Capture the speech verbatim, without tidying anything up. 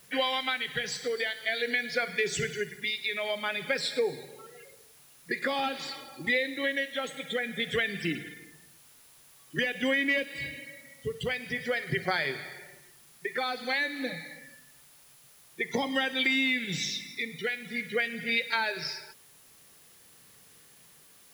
to our manifesto, there are elements of this which would be in our manifesto. Because we ain't doing it just to twenty twenty. We are doing it to twenty twenty-five. Because when the comrade leaves in twenty twenty as